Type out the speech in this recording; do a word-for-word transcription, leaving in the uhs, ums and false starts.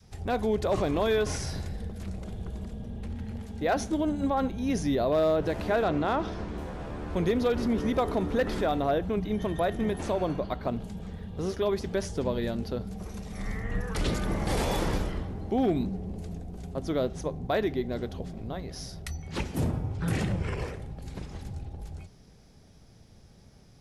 Na gut, auf ein neues. Die ersten Runden waren easy, aber der Kerl danach, von dem sollte ich mich lieber komplett fernhalten und ihn von Weitem mit Zaubern beackern. Das ist, glaube ich, die beste Variante. Boom. Hat sogar zwei, beide Gegner getroffen. Nice.